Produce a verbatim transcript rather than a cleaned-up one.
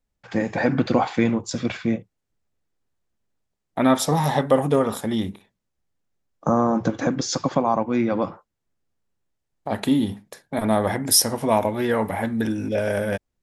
ت- تحب تروح فين وتسافر فين؟ انا بصراحة احب اروح دول الخليج. اه، انت بتحب الثقافة العربية بقى. اكيد انا بحب الثقافة العربية وبحب